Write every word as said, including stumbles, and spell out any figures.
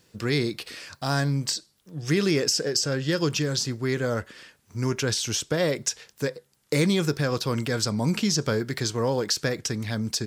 break. And really, it's it's a yellow jersey wearer, no disrespect, that any of the peloton gives a monkey's about, because we're all expecting him to